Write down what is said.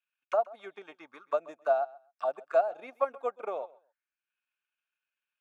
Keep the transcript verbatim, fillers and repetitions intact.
ತಪ್ಪು utility bill ಬಂದಿತ್ತ, ಅದಕ್ಕ refund ಕೊಟ್ರು.